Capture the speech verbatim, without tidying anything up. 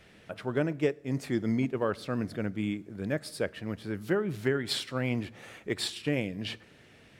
Which we're going to get into. The meat of our sermon is going to be the next section, which is a very, very strange exchange